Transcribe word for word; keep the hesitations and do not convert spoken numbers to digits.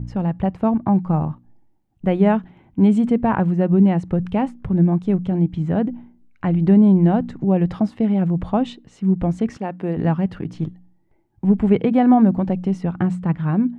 sur la plateforme Encore. D'ailleurs, n'hésitez pas à vous abonner à ce podcast pour ne manquer aucun épisode, à lui donner une note ou à le transférer à vos proches si vous pensez que cela peut leur être utile. Vous pouvez également me contacter sur Instagram,